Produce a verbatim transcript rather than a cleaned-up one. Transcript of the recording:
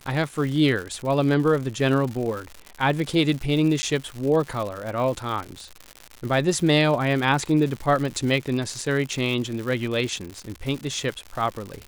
I have for years, while a member of the General Board, advocated painting the ship's war color at all times. And by this mail, I am asking the department to make the necessary change in the regulations and paint the ships properly.